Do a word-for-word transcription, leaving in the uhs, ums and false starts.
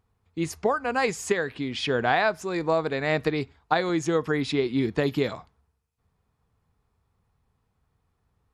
He's sporting a nice Syracuse shirt. I absolutely love it. And Anthony, I always do appreciate you. Thank you.